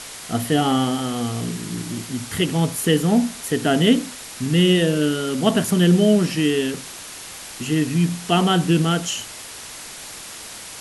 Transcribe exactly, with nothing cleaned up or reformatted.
a fait un- une très grande saison cette année. Mais euh, moi, personnellement, j'ai, j'ai vu pas mal de matchs